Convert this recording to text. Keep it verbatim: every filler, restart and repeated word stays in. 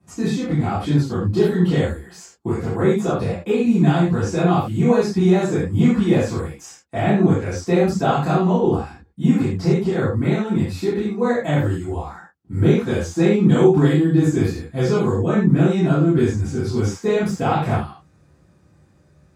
It's the shipping options from different carriers, with rates up to eighty-nine percent off U S P S and U P S rates. And with the Stamps dot com mobile app, you can take care of mailing and shipping wherever you are. Make the same no-brainer decision as over one million other businesses with Stamps dot com.